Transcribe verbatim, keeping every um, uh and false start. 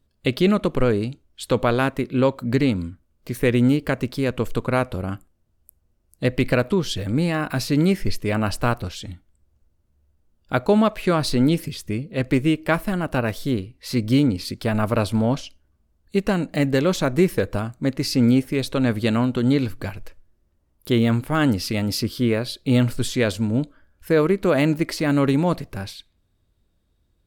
Εκείνο το πρωί, στο παλάτι Λοκ Γκριμ, τη θερινή κατοικία του αυτοκράτορα, επικρατούσε μία ασυνήθιστη αναστάτωση. Ακόμα πιο ασυνήθιστη επειδή κάθε αναταραχή, συγκίνηση και αναβρασμός ήταν εντελώς αντίθετα με τις συνήθειες των ευγενών του Νίλφγκαρντ και η εμφάνιση ανησυχίας ή ενθουσιασμού θεωρεί το ένδειξη ανοριμότητας.